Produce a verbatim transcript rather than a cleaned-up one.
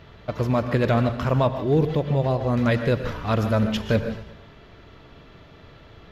Кызматкерлер аны кармап оор токмок алганын айтып, арызданып чыкты.